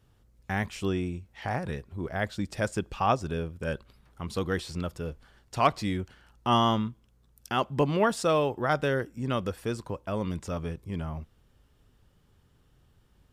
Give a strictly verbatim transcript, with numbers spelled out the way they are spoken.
actually had it, who actually tested positive, that I'm so gracious enough to talk to you. Um, but more so, rather, you know, the physical elements of it, you know,